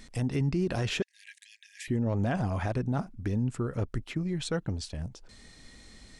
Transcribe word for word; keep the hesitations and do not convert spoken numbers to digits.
And indeed, I should not have gone to the funeral now had it not been for a peculiar circumstance.